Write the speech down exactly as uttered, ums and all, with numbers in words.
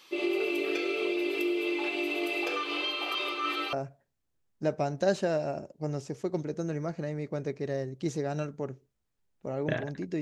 La, la pantalla, cuando se fue completando la imagen, ahí me di cuenta que era el quise ganar por, por algún puntito.